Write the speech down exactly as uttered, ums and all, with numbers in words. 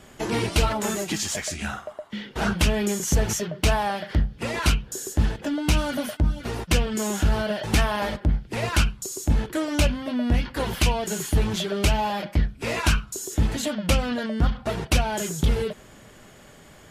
Get your sexy on. I'm bringing sexy back. Yeah. The motherfuckers don't know how to act. Yeah. Don't let me make up for the things you lack. Yeah. Cause you're burning up, I gotta get